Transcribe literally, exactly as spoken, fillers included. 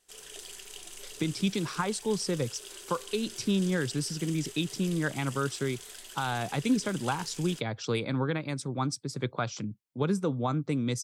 Been teaching high school civics for eighteen years. This is going to be his eighteen-year anniversary. Uh, I think he started last week, actually, and we're going to answer one specific question. What is the one thing missing